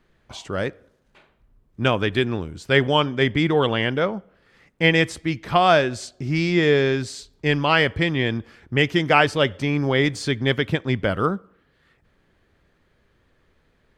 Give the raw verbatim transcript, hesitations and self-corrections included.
right? No, they didn't lose. They won. They beat Orlando. And it's because he is, in my opinion, making guys like Dean Wade significantly better.